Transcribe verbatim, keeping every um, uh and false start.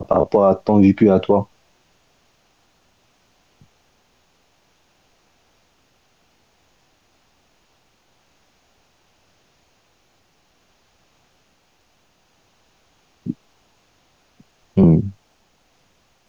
par rapport à ton vécu à toi? Hmm.